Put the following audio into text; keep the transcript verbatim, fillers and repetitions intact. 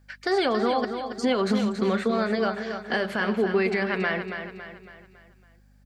但是有时候，其实有时候怎么说呢？那个呃，返璞归真还蛮